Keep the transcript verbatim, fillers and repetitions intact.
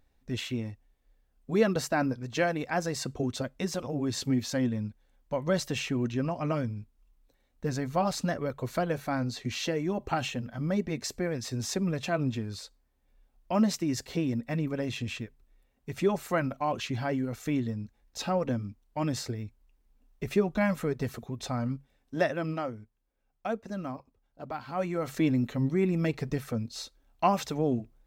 this year. We understand that the journey as a supporter isn't always smooth sailing, but rest assured you're not alone. There's a vast network of fellow fans who share your passion and may be experiencing similar challenges. Honesty is key in any relationship. If your friend asks you how you are feeling, tell them honestly. If you're going through a difficult time, let them know. Opening up about how you are feeling can really make a difference. After all,